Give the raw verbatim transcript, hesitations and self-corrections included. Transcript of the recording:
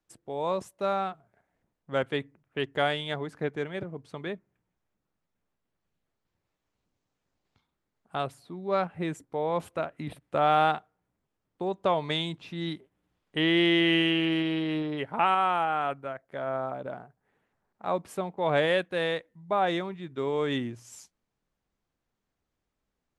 Resposta vai fi- ficar em arroz carreteiro mesmo, opção B? A sua resposta está totalmente errada, cara. A opção correta é Baião de dois.